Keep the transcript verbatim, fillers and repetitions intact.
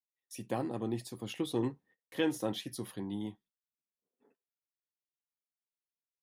Sie dann aber nicht zu verschlüsseln, grenzt an Schizophrenie.